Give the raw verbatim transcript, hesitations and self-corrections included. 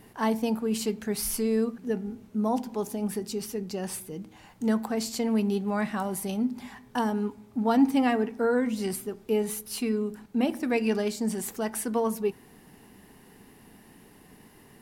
I think we should pursue the multiple things that you suggested. No question, we need more housing. Um, one thing I would urge is, that, is to make the regulations as flexible as we